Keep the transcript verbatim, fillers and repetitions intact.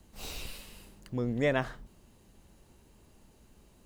มึงเนี่ยนะ